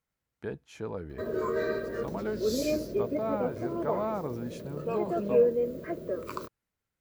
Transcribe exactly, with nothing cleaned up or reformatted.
пять человек. В самолете чистота, зеркала, различные удобства.